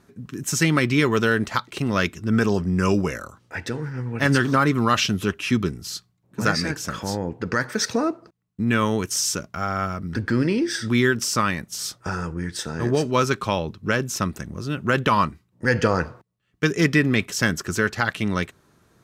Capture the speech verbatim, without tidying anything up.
It's the same idea where they're attacking like the middle of nowhere. I don't remember what. And it's they're called. Not even Russians; they're Cubans. Because that makes that sense. Called? The Breakfast Club? No, it's um, The Goonies. Weird Science. Ah, uh, Weird Science. Or what was it called? Red something, wasn't it? Red Dawn. Red Dawn. But it didn't make sense because they're attacking like